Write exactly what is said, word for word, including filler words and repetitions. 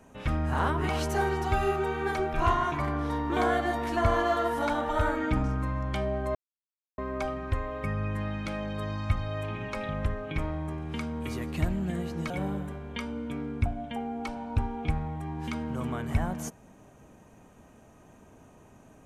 Hab ich dann drüben im Park meine Kleider verbrannt? Ich erkenn mich nicht mehr, nur mein Herz.